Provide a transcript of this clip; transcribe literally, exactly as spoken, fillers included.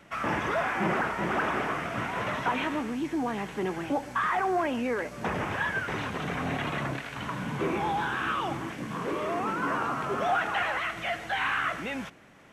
I have a reason why I've been away. Well, I don't want to hear it. What the heck is that? Ninja.